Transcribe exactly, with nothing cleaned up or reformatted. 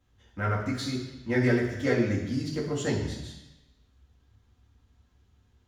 Να αναπτύξει μια διαλεκτική αλληλεγγύης και προσέγγισης.